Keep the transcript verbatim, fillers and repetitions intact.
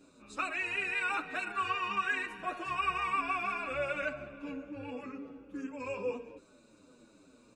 Saria per noi fatale con l'ultimo